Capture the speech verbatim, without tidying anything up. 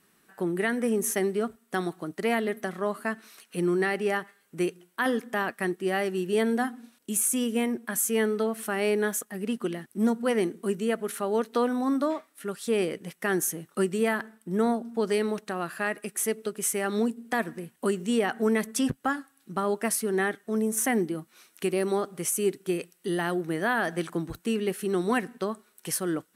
con grandes incendios, estamos con tres alertas rojas en un área de alta cantidad de vivienda y siguen haciendo faenas agrícolas. No pueden. Hoy día, por favor, todo el mundo flojee, descanse. Hoy día no podemos trabajar excepto que sea muy tarde. Hoy día una chispa va a ocasionar un incendio. Queremos decir que la humedad del combustible fino muerto, que son los